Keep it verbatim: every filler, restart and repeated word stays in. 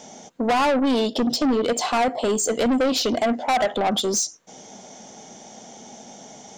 while Wii continued its high pace of innovation and product launches.